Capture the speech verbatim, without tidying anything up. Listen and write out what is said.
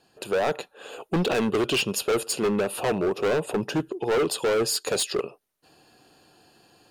Werk und einen britischen Zwölfzylinder-V-Motor vom Typ Rolls-Royce Kestrel.